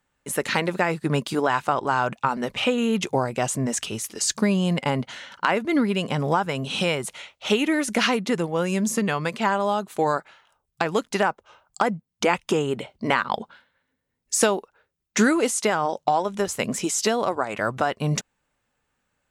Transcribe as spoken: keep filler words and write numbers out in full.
is the kind of guy who can make you laugh out loud on the page, or I guess in this case, the screen. And I've been reading and loving his Hater's Guide to the Williams-Sonoma catalog for, I looked it up, a decade now. So Drew is still all of those things. He's still a writer, but in